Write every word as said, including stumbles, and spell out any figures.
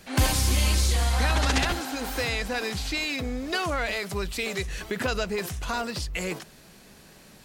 Pamela Anderson says, honey, she knew her ex was cheating because of his polished egg